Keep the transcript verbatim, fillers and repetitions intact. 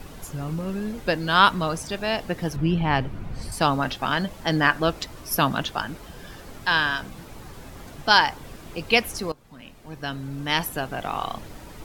Some of it, but not most of it, because we had so much fun, and that looked so much fun. Um, but it gets to a point where the mess of it all